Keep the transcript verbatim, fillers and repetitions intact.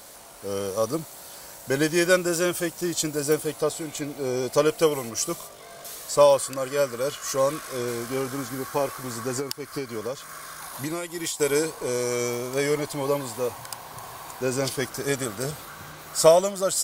e, adım. Belediyeden dezenfekte için, dezenfektasyon için e, talepte bulunmuştuk. Sağ olsunlar geldiler. Şu an e, gördüğünüz gibi parkımızı dezenfekte ediyorlar. Bina girişleri e, ve yönetim odamız da dezenfekte edildi. Sağlığımız açısından